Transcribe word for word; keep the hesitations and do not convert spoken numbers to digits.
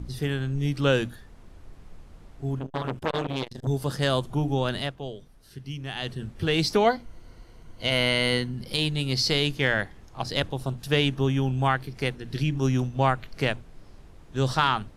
Ze vinden het niet leuk hoe de monopolie is en hoeveel geld Google en Apple verdienen uit hun Play Store. En één ding is zeker, als Apple van twee biljoen market cap naar drie biljoen market cap wil gaan,